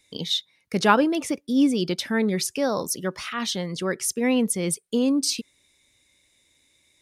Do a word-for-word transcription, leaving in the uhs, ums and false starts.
niche. Kajabi makes it easy to turn your skills, your passions, your experiences into